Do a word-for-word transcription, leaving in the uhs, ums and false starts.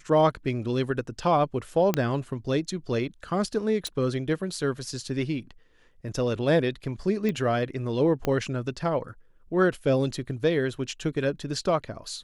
rock being delivered at the top would fall down from plate to plate, constantly exposing different surfaces to the heat, until it landed completely dried in the lower portion of the tower, where it fell into conveyors which took it up to the stockhouse.